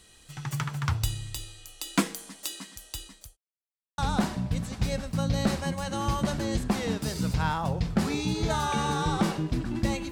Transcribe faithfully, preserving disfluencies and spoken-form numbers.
It's a given for living with all the misgivings of how we are.